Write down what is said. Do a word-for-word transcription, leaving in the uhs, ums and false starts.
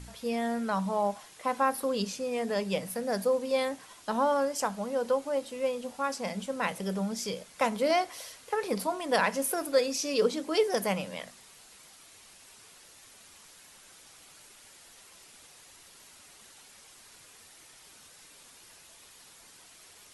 片，然后开发出一系列的衍生的周边，然后小朋友都会去愿意去花钱去买这个东西，感觉他们挺聪明的，而且设置了一些游戏规则在里面。